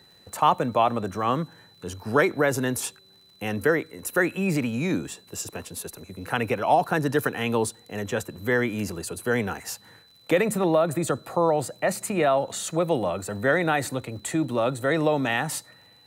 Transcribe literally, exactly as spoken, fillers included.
Top and bottom of the drum, there's great resonance and very, it's very easy to use, the suspension system. You can kind of get at all kinds of different angles and adjust it very easily, so it's very nice. Getting to the lugs, these are Pearl's S T L swivel lugs. They're very nice looking tube lugs, very low mass.